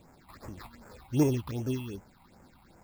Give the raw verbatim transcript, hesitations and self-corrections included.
Nous, on est tombé